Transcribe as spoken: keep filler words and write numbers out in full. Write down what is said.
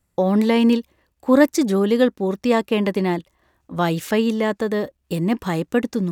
ഓൺലൈനിൽ കുറച്ച് ജോലികൾ പൂർത്തിയാക്കേണ്ടതിനാൽ വൈഫൈ ഇല്ലാത്തത് എന്നെ ഭയപ്പെടുത്തുന്നു.